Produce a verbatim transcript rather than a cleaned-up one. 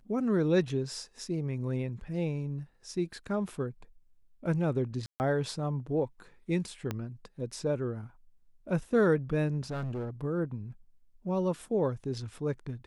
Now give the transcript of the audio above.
One religious, seemingly in pain, seeks comfort. Another desires some book, instrument, et cetera. A third bends under a burden, while a fourth is afflicted.